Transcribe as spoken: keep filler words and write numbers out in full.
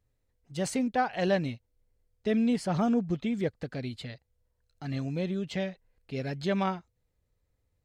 Jacinta એલને તેમની સહાનુભૂતિ વ્યક્ત કરી છે અને ઉમેર્યું છે કે રાજ્યમાં